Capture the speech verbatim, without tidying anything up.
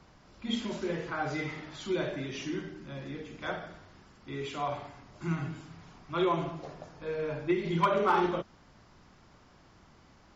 Kiskunfélegyházi születésű, értjük-e, és a nagyon régi hagyományokat